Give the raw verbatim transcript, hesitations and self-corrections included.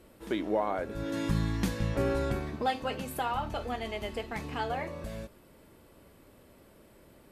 feet wide. Like what you saw, but wanted in a different color?